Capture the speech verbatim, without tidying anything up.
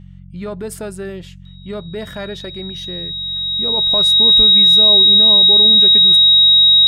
یا بسازش یا بخرش اگه میشه، یا با پاسپورت و ویزا و اینا برو اونجا که دوست